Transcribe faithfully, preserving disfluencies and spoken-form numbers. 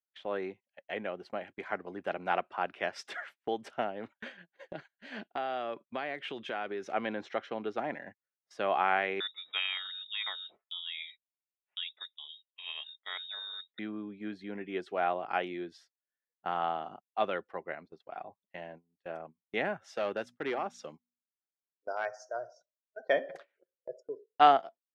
Actually, I know this might be hard to believe that I'm not a podcaster full time. uh, my actual job is I'm an instructional designer. So I do use Unity as well. I use uh, other programs as well. And um, yeah, so that's pretty awesome. Nice, nice. Okay, that's cool. Uh,